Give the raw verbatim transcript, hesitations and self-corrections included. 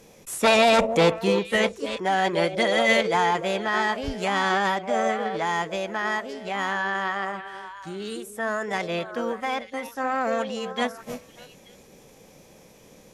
C'était une petite nonne de l'Ave Maria, de l'Ave Maria, qui s'en allait tout vêt son livre de